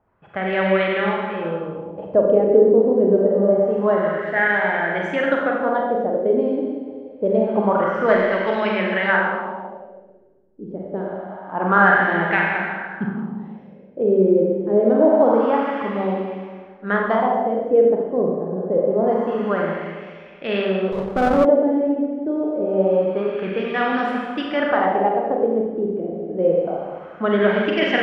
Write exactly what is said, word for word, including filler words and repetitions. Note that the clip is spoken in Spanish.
estaría bueno eh, estoquearte un poco, que entonces vos decís, bueno, ya de ciertos personajes ya lo tenés, tenés como resuelto cómo es el regalo, y ya está, armada en la caja. eh, además vos podrías como mandar a hacer ciertas cosas, no sé, si vos decís, bueno, eh, pago para esto, eh, de, que tenga unos stickers para que la caja tenga stickers de eso. Bueno, los stickers ya